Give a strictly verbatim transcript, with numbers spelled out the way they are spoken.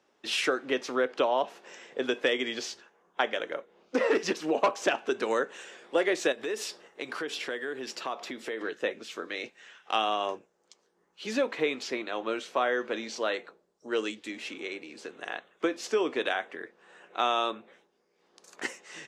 His shirt gets ripped off in the thing, and he just, I gotta go. He just walks out the door. Like I said, this and Chris Traeger, his top two favorite things for me. Um, he's okay in Saint Elmo's Fire, but he's like really douchey eighties in that. But still a good actor. Um,